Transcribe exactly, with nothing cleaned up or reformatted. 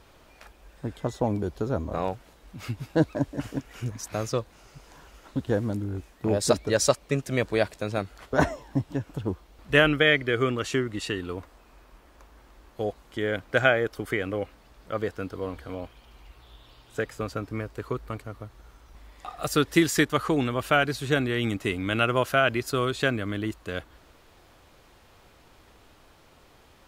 Kalsongbyte sen då? Ja. Nästan så. Okej, men du... du jag, satt, jag satt inte mer på jakten sen. Jag tror. Den vägde hundratjugo kilo. Och eh, det här är trofén då. Jag vet inte vad de kan vara. sexton centimeter, sjutton kanske. Alltså till situationen var färdig så kände jag ingenting. Men när det var färdigt så kände jag mig lite...